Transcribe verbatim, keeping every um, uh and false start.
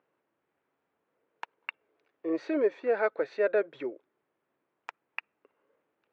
Nsi me fie ha kwasiada bio.